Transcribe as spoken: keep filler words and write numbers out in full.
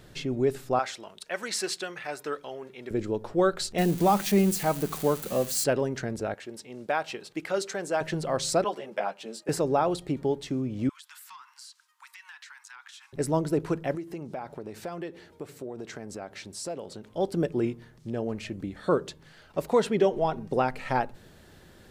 with flash loans. Every system has their own individual quirks, and blockchains have the quirk of settling transactions in batches. Because transactions are settled in batches, this allows people to use the funds within that transaction as long as they put everything back where they found it before the transaction settles. And ultimately, no one should be hurt. Of course, we don't want black hat